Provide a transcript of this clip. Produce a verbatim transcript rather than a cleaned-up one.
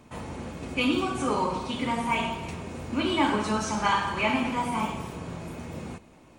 手荷物をお引きください。無理なご乗車はおやめください。